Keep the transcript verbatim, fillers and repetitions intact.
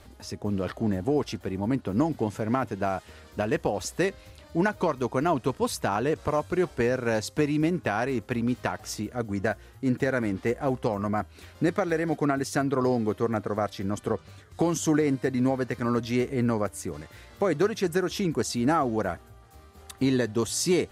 secondo alcune voci per il momento non confermate da, dalle poste, un accordo con Autopostale proprio per sperimentare i primi taxi a guida interamente autonoma. Ne parleremo con Alessandro Longo, torna a trovarci il nostro consulente di nuove tecnologie e innovazione. Poi dodici e zero cinque si inaugura il dossier